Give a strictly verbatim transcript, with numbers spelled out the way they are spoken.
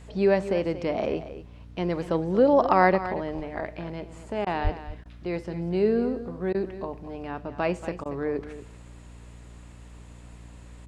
U S A Today, and there was a little article in there, and it said there's a new route opening up, a bicycle route